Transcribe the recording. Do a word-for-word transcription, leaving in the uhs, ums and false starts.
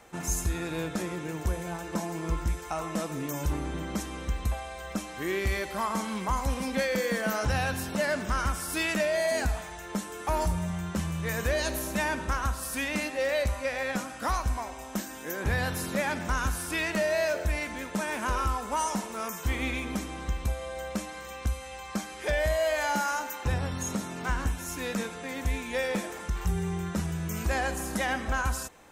City, baby, where I gonna be? I love me on you. Hey, come on, yeah, that's yeah, my city. Oh, yeah, that's yeah, my city, yeah. Come on, yeah, that's yeah, my city, baby, where I wanna be. Yeah, that's my city, baby, yeah. That's yeah, my city.